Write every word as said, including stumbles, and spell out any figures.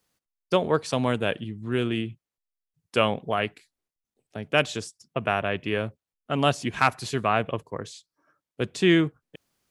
don't work somewhere that you really don't like. Like, that's just a bad idea, unless you have to survive, of course. But two,